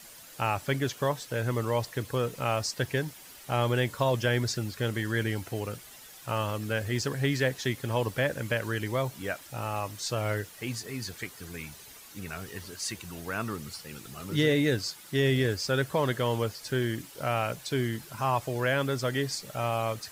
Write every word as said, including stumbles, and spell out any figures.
Uh, fingers crossed that him and Ross can put uh, stick in. Um, and then Kyle Jamieson's going to be really important. Um, that he's he's actually can hold a bat and bat really well. Yeah. Um, so he's he's effectively, you know, a second all rounder in this team at the moment. Yeah, he is. Yeah, he is. So they've kind of gone with two uh, two half all rounders, I guess, uh, to